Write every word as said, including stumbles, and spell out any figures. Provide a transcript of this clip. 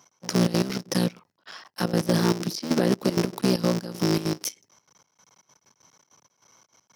Hatungire orutaro abazahambuzi barikwenda okwihaho gavumenti